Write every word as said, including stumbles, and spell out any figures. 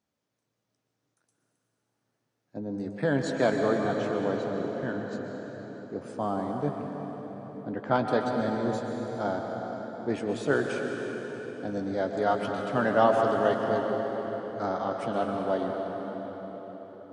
And then the appearance category, not sure why it's under appearance, you'll find under context menus, uh, visual search, and then you have the option to turn it off with the right click uh, option. I don't know why you